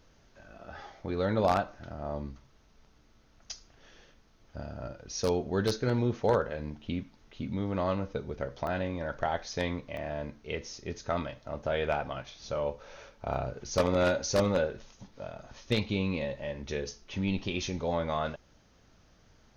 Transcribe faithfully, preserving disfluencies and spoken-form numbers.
uh, we learned a lot. Um, uh, so we're just going to move forward and keep keep moving on with it, with our planning and our practicing, and it's it's coming. I'll tell you that much. So uh, some of the some of the uh, thinking and, and just communication going on.